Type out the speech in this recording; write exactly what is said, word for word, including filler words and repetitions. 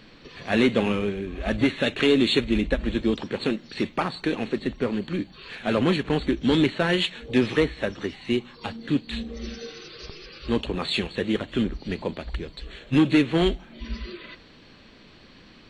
aller dans, euh, à désacrer les chefs de l'État plutôt que d'autres personnes. C'est parce que, en fait, cette peur n'est plus. Alors moi, je pense que mon message devrait s'adresser à toute notre nation, c'est-à-dire à tous mes compatriotes. Nous devons